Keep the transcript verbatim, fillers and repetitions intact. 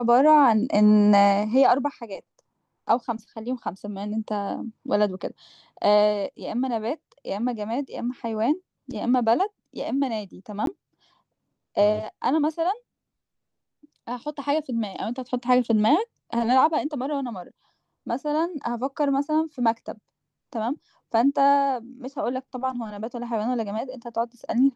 عبارة عن ان هي اربع حاجات او خمسة، خليهم خمسة بما ان انت ولد وكده. آه يا اما نبات، يا اما جماد، يا اما حيوان، يا اما بلد، يا اما نادي. تمام. تمام. آه انا مثلا هحط حاجة في دماغي او انت هتحط حاجة في دماغك، هنلعبها انت مرة وانا مرة. مثلا هفكر مثلا في مكتب. تمام. فانت مش هقولك طبعا هو نبات ولا حيوان ولا جماد، انت هتقعد تسألني